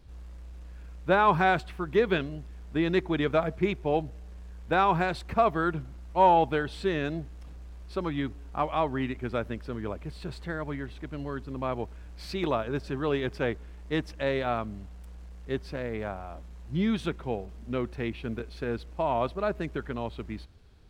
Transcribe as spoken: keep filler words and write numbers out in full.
Thou hast forgiven the iniquity of thy people. Thou hast covered all their sin. Some of you, I'll, I'll read it because I think some of you are like, it's just terrible. You're skipping words in the Bible. Selah. This is really, it's a, it's a, um, it's a uh, musical notation that says pause, but I think there can also be